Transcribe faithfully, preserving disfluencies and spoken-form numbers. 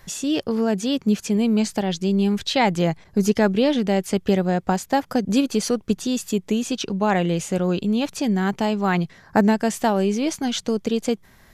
Си владеет нефтяным месторождением в Чаде. В декабре ожидается первая поставка девятьсот пятьдесят тысяч баррелей сырой нефти на Тайвань. Однако стало известно, что тридцать